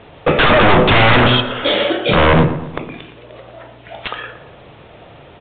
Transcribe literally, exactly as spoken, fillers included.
a couple of times. Um,